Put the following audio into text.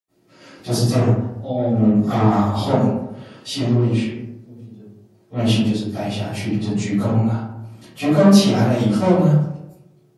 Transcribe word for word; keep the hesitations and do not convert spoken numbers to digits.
就是这样。嗡啊吽，写入力学，问题就是带下去，就鞠躬了。鞠躬起来了以后呢，